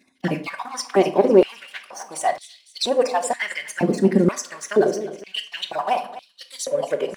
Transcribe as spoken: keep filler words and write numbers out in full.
Having almost praising all the way, we said, you would have some evidence by which we could arrest those fellows and get out of our way. But this will never do.